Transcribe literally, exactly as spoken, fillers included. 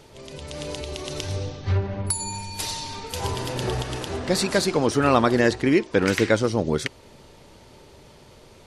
Casi casi como suena la máquina de escribir, pero en este caso son huesos.